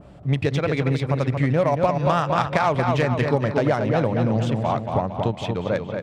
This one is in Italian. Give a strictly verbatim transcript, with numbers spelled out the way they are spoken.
Mi piacerebbe che venisse fatta di più in Europa, ma a causa di gente come Tajani e Meloni non si fa quanto si dovrebbe.